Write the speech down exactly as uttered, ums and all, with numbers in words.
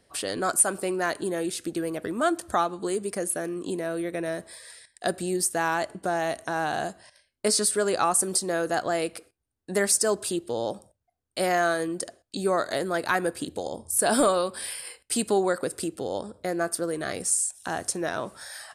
option, not something that, you know, you should be doing every month probably, because then, you know, you're going to abuse that. But uh, it's just really awesome to know that like they're still people and you're, and like I'm a people. So people work with people, and that's really nice uh, to know.